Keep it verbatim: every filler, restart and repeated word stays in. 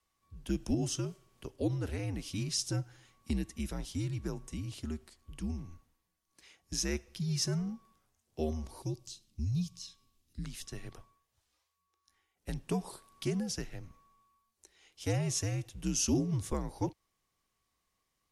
De boze, de onreine geesten in het evangelie wel degelijk doen. Zij kiezen om God niet lief te hebben. En toch kennen ze hem. Gij zijt de Zoon van God.